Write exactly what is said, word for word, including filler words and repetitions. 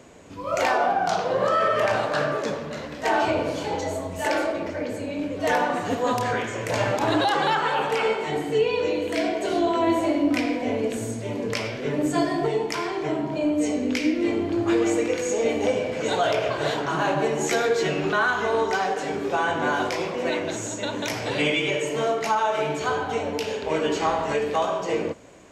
Maybe it's the party talking or the chocolate fondue.